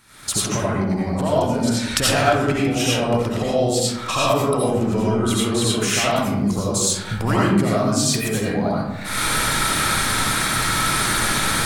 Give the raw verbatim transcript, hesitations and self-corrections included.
was probably more involved in this, to have the people show up at the polls, hover over the voters really sort of shockingly close, bring guns if they want.